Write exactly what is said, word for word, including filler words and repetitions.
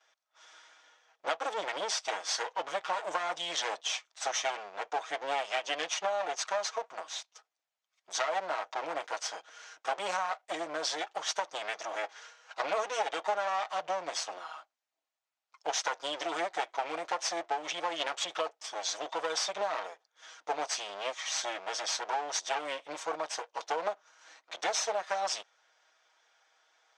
Na prvním místě se obvykle uvádí řeč, což je nepochybně jedinečná lidská schopnost. Vzájemná komunikace probíhá i mezi ostatními druhy a mnohdy je dokonalá a domyslná. Ostatní druhy ke komunikaci používají například zvukové signály, pomocí nichž si mezi sebou sdělují informace o tom, kde se nachází.